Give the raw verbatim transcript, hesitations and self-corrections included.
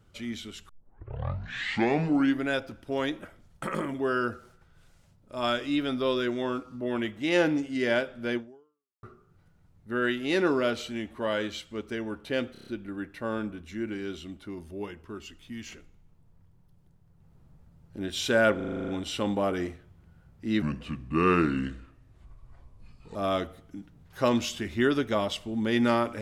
Jesus Christ. We're even at the point where uh, even though they weren't born again yet, they were very interested in Christ, but they were tempted to return to Judaism to avoid persecution. And it's sad when somebody, even today, uh, comes to hear the gospel, may not